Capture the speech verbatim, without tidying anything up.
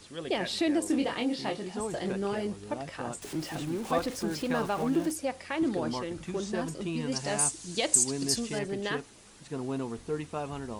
Ja, schön, dass du wieder eingeschaltet hast zu einem neuen Podcast-Interview. Heute zum Thema, warum du bisher keine Morcheln gefunden hast und wie sich das jetzt bzw. nach